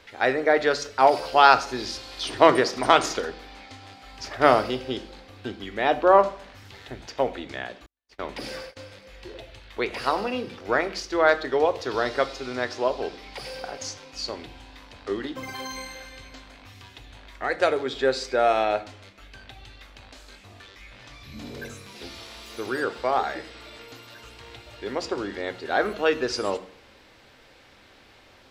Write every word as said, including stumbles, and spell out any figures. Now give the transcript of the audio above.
I think I just outclassed his strongest monster. So, he, he, you mad, bro? Don't be mad. Don't be mad. Wait, how many ranks do I have to go up to rank up to the next level? That's some booty. I thought it was just uh, three or five. They must have revamped it. I haven't played this in a